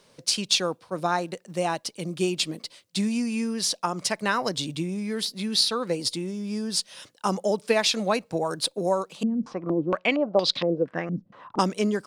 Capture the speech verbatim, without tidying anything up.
teacher provide that engagement? Do you use um, technology? Do you use, use surveys? Do you use um, old-fashioned whiteboards or hand signals or any of those kinds of things um, in your